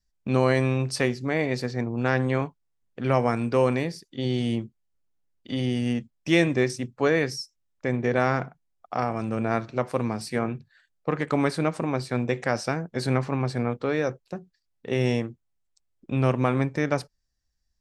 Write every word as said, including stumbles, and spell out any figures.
no en seis meses, en un año, lo abandones y, y tiendes y puedes tender a, a abandonar la formación, porque como es una formación de casa, es una formación autodidacta, eh, normalmente las